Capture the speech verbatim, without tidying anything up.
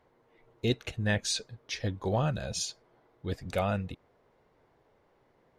It connects Chaguanas with Gondi.